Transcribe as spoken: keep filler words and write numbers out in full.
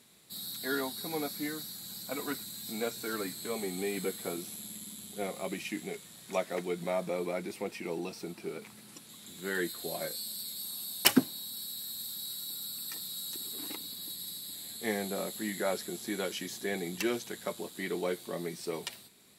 Ariel, come on up here. I don't necessarily filming me because uh, I'll be shooting it like I would my bow, but I just want you to listen to it. Very quiet. And uh, for you guys can see that she's standing just a couple of feet away from me, so